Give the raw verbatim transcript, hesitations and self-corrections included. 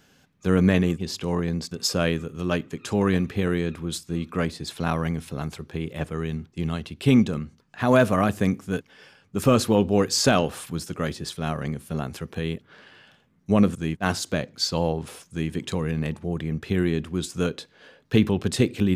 There are many historians that say that the late Victorian period was the greatest flowering of philanthropy ever in the United Kingdom. However, I think that the First World War itself was the greatest flowering of philanthropy. One of the aspects of the Victorian and Edwardian period was that people, particularly